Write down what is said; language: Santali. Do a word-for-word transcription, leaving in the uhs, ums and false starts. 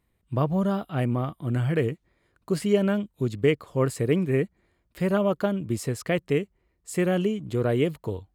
ᱵᱟᱵᱚᱨᱟᱜ ᱟᱭᱢᱟ ᱚᱱᱚᱬᱦᱮ ᱠᱩᱥᱤᱭᱟᱱᱟᱜ ᱩᱡᱵᱮᱠ ᱦᱚᱲ ᱥᱮᱨᱮᱧ ᱨᱮ ᱯᱷᱮᱨᱟᱣ ᱟᱠᱟᱱ, ᱵᱤᱥᱮᱥ ᱠᱟᱭᱛᱮ ᱥᱮᱨᱟᱞᱤ ᱡᱳᱨᱟᱭᱮᱵᱷ ᱠᱚ ᱾